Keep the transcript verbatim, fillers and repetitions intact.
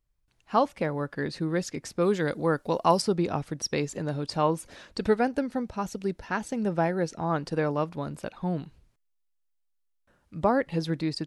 Healthcare workers who risk exposure at work will also be offered space in the hotels to prevent them from possibly passing the virus on to their loved ones at home. BART has reduced its